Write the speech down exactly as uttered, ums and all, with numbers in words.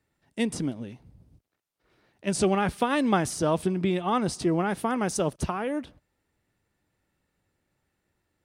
intimately. And so when I find myself, and to be honest here, when I find myself tired,